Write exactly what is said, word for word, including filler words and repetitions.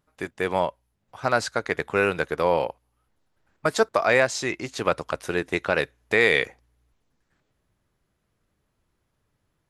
言っても話しかけてくれるんだけど、まあ、ちょっと怪しい市場とか連れて行かれて、